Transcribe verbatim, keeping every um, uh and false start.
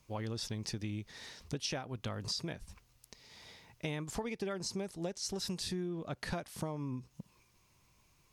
while you're listening to the, the chat with Darden Smith. And before we get to Darden Smith, let's listen to a cut from